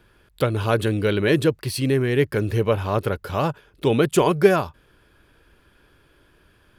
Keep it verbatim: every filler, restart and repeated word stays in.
تنہا جنگل میں جب کسی نے میرے کندھے پر ہاتھ رکھا تو میں چونک گیا۔